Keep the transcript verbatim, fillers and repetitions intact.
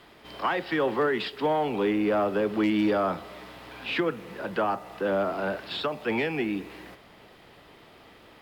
I feel very strongly uh, that we uh, should adopt uh, something in the